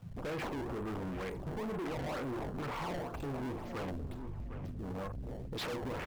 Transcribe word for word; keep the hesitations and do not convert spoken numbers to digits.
especially for losing weight. You want to be hard, you're hard to lose friends, you know? It's like,